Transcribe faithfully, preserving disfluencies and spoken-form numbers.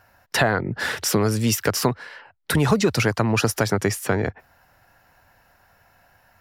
ten, to są nazwiska, to są... Tu nie chodzi o to, że ja tam muszę stać na tej scenie.